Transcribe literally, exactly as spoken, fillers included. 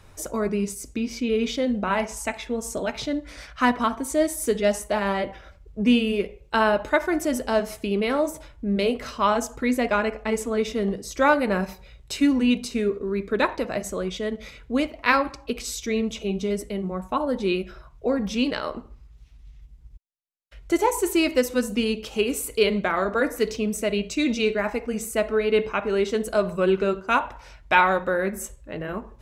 or the speciation by sexual selection hypothesis suggests that the uh, preferences of females may cause prezygotic isolation strong enough to lead to reproductive isolation without extreme changes in morphology or genome. To test to see if this was the case in bowerbirds, the team studied two geographically separated populations of Volgograp bowerbirds, I know,